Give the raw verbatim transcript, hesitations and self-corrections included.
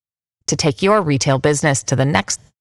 to take your retail business to the next